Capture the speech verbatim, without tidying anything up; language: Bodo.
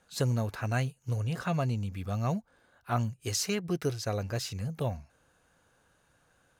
जोंनाव थानाय न'नि खामानिनि बिबाङाव आं एसे बोदोर जालांगासिनो दं।